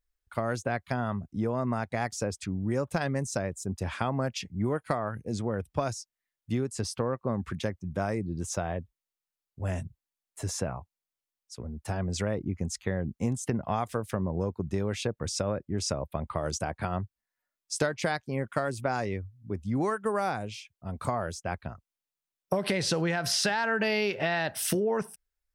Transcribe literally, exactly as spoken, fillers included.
cars dot com, you'll unlock access to real-time insights into how much your car is worth. Plus, view its historical and projected value to decide when to sell. So when the time is right, you can secure an instant offer from a local dealership or sell it yourself on cars dot com. Start tracking your car's value with your garage on cars dot com. Okay, so we have Saturday at four